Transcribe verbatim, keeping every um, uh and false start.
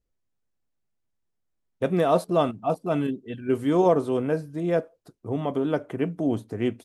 يا ابني اصلا اصلا الريفيورز والناس ديت هم بيقول لك كريب وستريبس.